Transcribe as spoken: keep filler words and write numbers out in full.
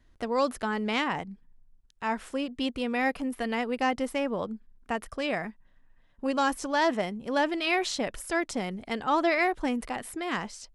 The world's gone mad. Our fleet beat the Americans the night we got disabled. That's clear. We lost eleven, eleven airships, certain, and all their airplanes got smashed.